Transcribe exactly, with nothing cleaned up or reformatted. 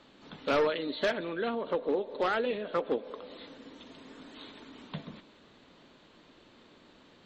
فهو إنسان له حقوق وعليه حقوق.